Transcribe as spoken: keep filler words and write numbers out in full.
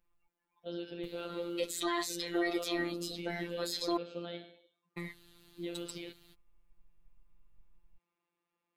Its last hereditary keeper was Flor.